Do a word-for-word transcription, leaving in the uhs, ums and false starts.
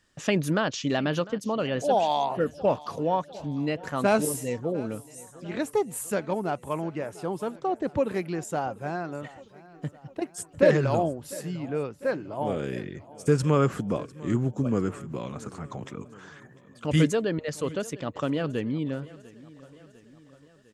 Fin du match, la majorité du monde a regardé ça. Oh, je ne peux pas croire qu'il menait trente-trois zéro. Là. Il restait dix secondes à la prolongation. Ça ne vous tentait pas de régler ça avant. Là. C'était long aussi. Là. C'était long. Ouais. C'était du mauvais football. Il y a eu beaucoup de mauvais football dans cette rencontre-là. Ce qu'on Puis... peut dire de Minnesota, c'est qu'en première demi, là,